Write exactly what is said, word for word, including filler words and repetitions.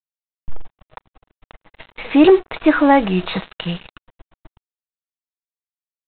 Фильм психологический.